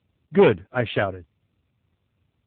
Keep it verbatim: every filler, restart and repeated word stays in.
"Good," I shouted.